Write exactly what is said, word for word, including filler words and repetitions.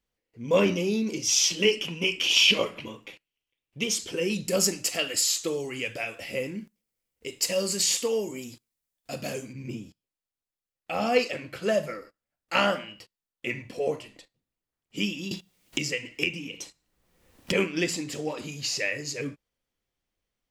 My name is Slick Nick Sharkmunk. This play doesn't tell a story about him. It tells a story about me. I am clever and important. He is an idiot. Don't listen to what he says,